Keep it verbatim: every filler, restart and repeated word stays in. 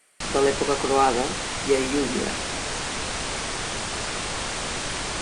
De l'època croada i aiúbia.